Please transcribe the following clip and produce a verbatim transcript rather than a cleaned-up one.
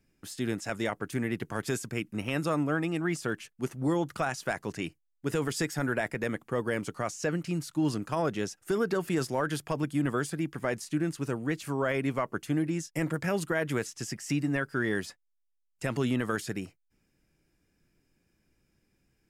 Students have the opportunity to participate in hands-on learning and research with world-class faculty. With over six hundred academic programs across seventeen schools and colleges, Philadelphia's largest public university provides students with a rich variety of opportunities and propels graduates to succeed in their careers. Temple University.